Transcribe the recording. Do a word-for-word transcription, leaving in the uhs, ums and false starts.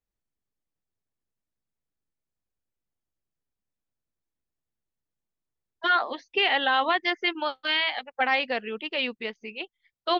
हाँ, उसके अलावा जैसे मैं अभी पढ़ाई कर रही हूँ, ठीक है, यूपीएससी की। तो